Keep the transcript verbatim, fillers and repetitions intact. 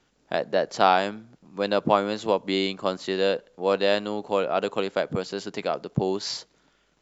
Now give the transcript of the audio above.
At that time, when the appointments were being considered, were there no qual other qualified persons to take up the post